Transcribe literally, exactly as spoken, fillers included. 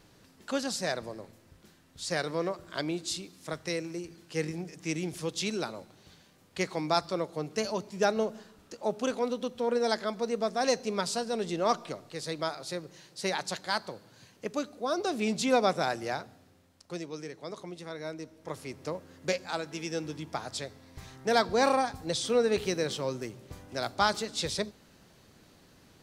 Cosa servono? Servono amici, fratelli che ti rinfocillano, che combattono con te o ti danno, oppure quando tu torni dal campo di battaglia ti massaggiano il ginocchio, che sei, sei, sei acciaccato. E poi quando vinci la battaglia, quindi vuol dire quando cominci a fare grande profitto, beh, alla dividendo di pace. Nella guerra nessuno deve chiedere soldi, nella pace c'è sempre